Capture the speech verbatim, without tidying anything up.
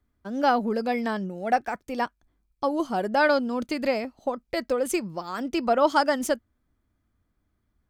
ನಂಗ್ ಆ ಹುಳಗಳ್ನ ನೋಡಕ್ಕಾಗ್ತಿಲ್ಲ. ಅವು ಹರ್ದಾಡೋದ್ ನೋಡ್ತಿದ್ರೆ ಹೊಟ್ಟೆ ತೊಳ್ಸಿ ವಾಂತಿ ಬರೋ ಹಾಗ್ ಅನ್ಸತ್ತೆ.